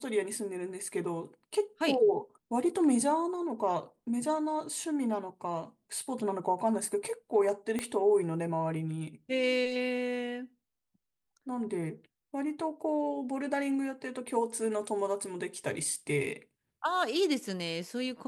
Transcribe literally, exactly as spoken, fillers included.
トリアに住んでるんですけど、結はい。構、割とメジャーなのか、メジャーな趣味なのか、スポーツなのかわかんないですけど、結構やってる人多いので、周りに。へー。なんで、割とこう、ボルダリングやってると共通の友達もできたりして、ああ、いいですね。そういうコ